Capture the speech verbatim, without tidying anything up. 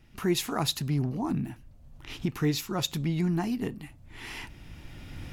prays for us to be one. He prays for us to be united.